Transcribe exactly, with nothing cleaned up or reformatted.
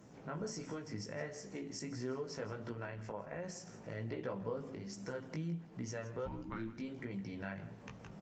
Number sequence is S eight six zero seven two nine four S and date of birth is thirty December eighteen twenty-nine.